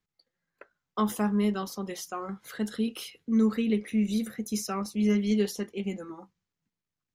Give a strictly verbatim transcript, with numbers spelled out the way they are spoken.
Enfermé dans son destin, Frédéric nourrit les plus vives réticences vis-à-vis de cet événement.